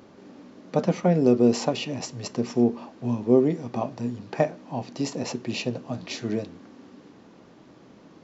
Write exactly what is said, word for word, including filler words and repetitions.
butterfly lovers such as Mister Foo were worried about the impact of this exhibition on children